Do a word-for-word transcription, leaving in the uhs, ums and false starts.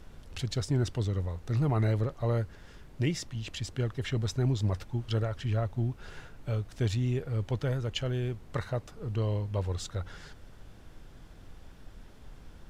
předčasně nezpozoroval. Tenhle manévr ale nejspíš přispěl ke všeobecnému zmatku v řadách křižáků, kteří poté začali prchat do Bavorska.